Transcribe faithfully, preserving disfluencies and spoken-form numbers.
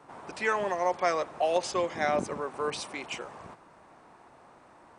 The T R one Autopilot also has a reverse feature.